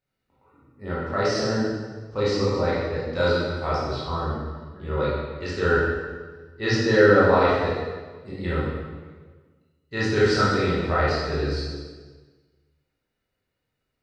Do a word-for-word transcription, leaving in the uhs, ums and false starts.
You know, price center place look like that doesn't cause this harm? You know, like, is there is there a life that, y you know is there something in Christ that is